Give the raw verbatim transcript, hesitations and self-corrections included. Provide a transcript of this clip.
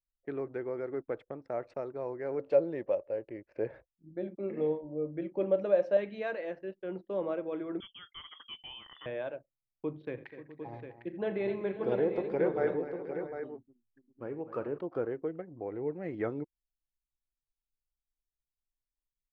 कि लोग देखो अगर कोई पचपन साठ साल का हो गया वो चल नहीं पाता है ठीक से। बिल्कुल ब्रो, बिल्कुल मतलब ऐसा है कि यार ऐसे स्टंट्स तो हमारे बॉलीवुड में है यार, खुद से खुद से इतना डेयरिंग मेरे को करे तो करे भाई, वो तो करे भाई, वो भाई वो करे तो करे कोई भाई बॉलीवुड में यंग